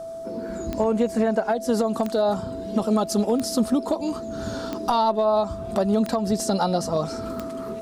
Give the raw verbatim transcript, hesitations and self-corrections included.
Und jetzt während der Altsaison kommt er noch immer zu uns zum Flug gucken. Aber bei den Jungtauben sieht es dann anders aus.